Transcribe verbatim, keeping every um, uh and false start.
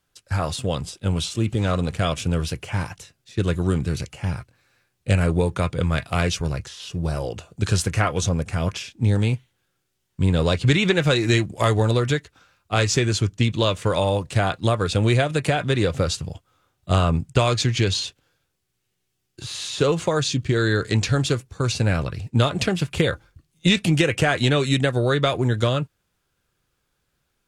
house once and was sleeping out on the couch, and there was a cat. She had like a room. There's a cat. And I woke up and my eyes were like swelled because the cat was on the couch near me. You know, like, but even if I, they, I weren't allergic, I say this with deep love for all cat lovers. And we have the Cat Video Festival. Um, dogs are just so far superior in terms of personality, not in terms of care. You can get a cat, you know, you'd never worry about when you're gone.